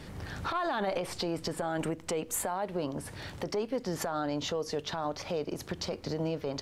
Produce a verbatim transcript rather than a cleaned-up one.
Highliner S G is designed with deep side wings. The deeper design ensures your child's head is protected in the event